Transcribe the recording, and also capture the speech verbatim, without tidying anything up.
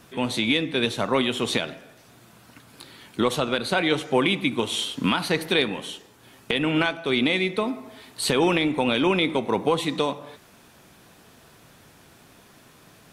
consiguiente desarrollo social. Los adversarios políticos más extremos, en un acto inédito, se unen con el único propósito